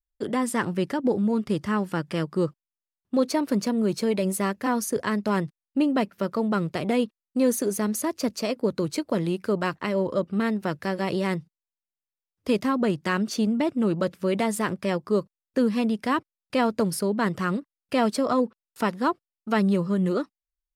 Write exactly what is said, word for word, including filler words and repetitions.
sự đa dạng về các bộ môn thể thao và kèo cược. một trăm phần trăm người chơi đánh giá cao sự an toàn, minh bạch và công bằng tại đây nhờ sự giám sát chặt chẽ của tổ chức quản lý cờ bạc Isle of Man và Cagayan. Thể thao bảy tám chín bet nổi bật với đa dạng kèo cược, từ handicap, kèo tổng số bàn thắng, kèo châu Âu, phạt góc và nhiều hơn nữa.